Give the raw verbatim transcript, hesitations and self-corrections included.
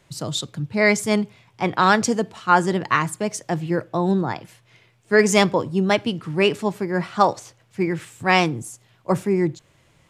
social comparison, and on to the positive aspects of your own life. For example, you might be grateful for your health, for your friends, or for your